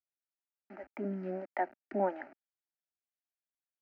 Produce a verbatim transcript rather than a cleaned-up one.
Да ты меня не так понял.